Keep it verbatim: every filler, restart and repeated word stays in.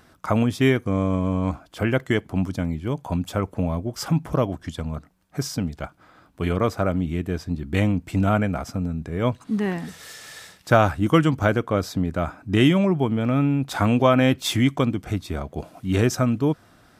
강훈시의 그 전략기획본부장이죠. 검찰공화국 삼포라고 규정을 했습니다. 뭐 여러 사람이 이에 대해서 이제 맹 비난에 나섰는데요. 네. 자, 이걸 좀 봐야 될 것 같습니다. 내용을 보면은 장관의 지휘권도 폐지하고 예산도